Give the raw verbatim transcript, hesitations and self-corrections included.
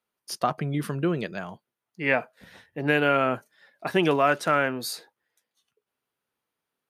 stopping you from doing it now. Yeah. And then uh, I think a lot of times